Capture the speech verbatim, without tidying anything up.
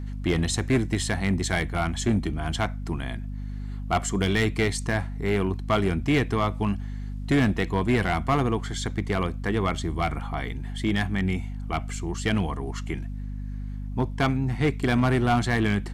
pienessä pirtissä entisaikaan syntymään sattuneen. Lapsuuden leikeistä ei ollut paljon tietoa, kun työnteko vieraan palveluksessa piti aloittaa jo varsin varhain. Siinä meni lapsuus ja nuoruuskin. Mutta Heikkilän Marilla on säilynyt